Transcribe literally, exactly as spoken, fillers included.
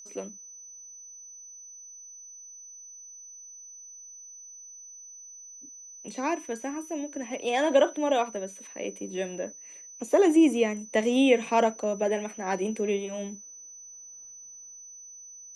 اصلا. مش عارفه، بس انا حاسه ممكن أح... يعني انا جربت مره واحده بس في حياتي الجيم ده. حاسه لذيذ، يعني تغيير حركه بدل ما احنا قاعدين طول اليوم.